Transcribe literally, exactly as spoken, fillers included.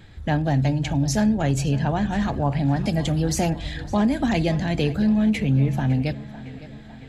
兩個人並重新維持台灣海峽和平穩定嘅重要性，話呢個係印太地區安全與繁榮嘅